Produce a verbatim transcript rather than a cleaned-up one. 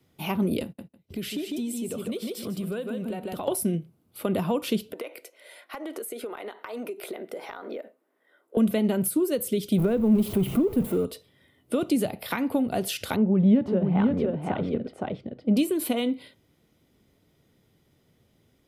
Hernie. Geschieht dies jedoch nicht und die Wölbung bleibt draußen von der Hautschicht bedeckt, handelt es sich um eine eingeklemmte Hernie. Und wenn dann zusätzlich die Wölbung nicht durchblutet wird, wird diese Erkrankung als strangulierte Hernie bezeichnet. In diesen Fällen